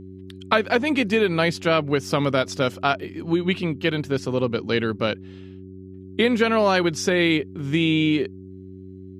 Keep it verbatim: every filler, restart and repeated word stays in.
I, I think it did a nice job with some of that stuff. Uh, we, we can get into this a little bit later, but in general, I would say the